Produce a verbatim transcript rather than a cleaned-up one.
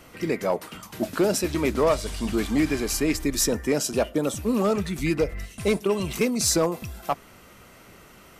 Que legal. O câncer de uma idosa que em dois mil e dezesseis teve sentença de apenas um ano de vida entrou em remissão